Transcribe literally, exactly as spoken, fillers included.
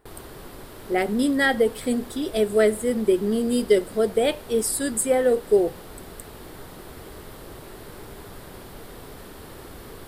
La gmina de Krynki est voisine des gminy de Grodek et Sudziałko.